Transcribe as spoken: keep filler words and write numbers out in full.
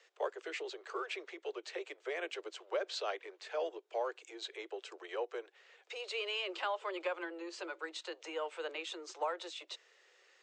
Park officials encouraging people to take advantage of its website until the park is able to reopen. P G and E and California Governor Newsom have reached a deal for the nation's largest utility.